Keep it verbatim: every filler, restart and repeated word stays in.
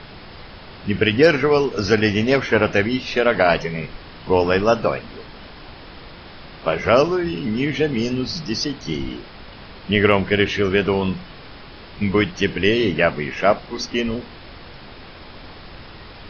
не придерживал заледеневшее ротовище рогатины голой ладонью. «Пожалуй, ниже минус десяти», — негромко решил ведун. «Будь теплее, я бы и шапку скинул».